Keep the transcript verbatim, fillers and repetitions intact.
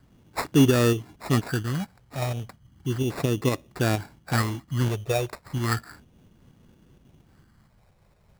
speedo sensor there, and you've also got uh, a rear brake here